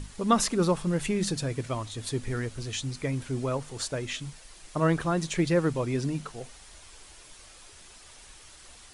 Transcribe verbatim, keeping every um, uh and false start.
But musculars often refuse to take advantage of superior positions gained through wealth or station, and are inclined to treat everybody as an equal.